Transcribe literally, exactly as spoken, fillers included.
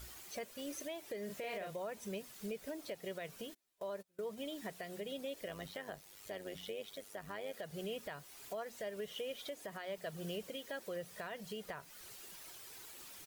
छत्तीसवें Filmfare awards में मिथुन चक्रवर्ती और रोहिणी हट्टंगडी ने क्रमशः सर्वश्रेष्ठ सहायक अभिनेता और सर्वश्रेष्ठ सहायक अभिनेत्री का पुरस्कार जीता।